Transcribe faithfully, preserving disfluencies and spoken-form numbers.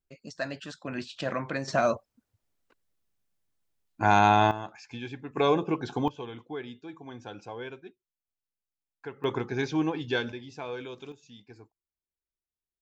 están hechos con el chicharrón prensado. Ah, es que yo siempre he probado uno, pero que es como solo el cuerito y como en salsa verde. Cre- Pero creo que ese es uno y ya el de guisado del otro, sí, que eso.